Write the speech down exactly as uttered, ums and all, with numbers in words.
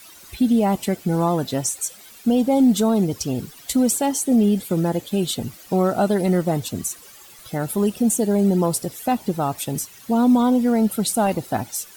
Pediatric neurologists may then join the team to assess the need for medication or other interventions, carefully considering the most effective options while monitoring for side effects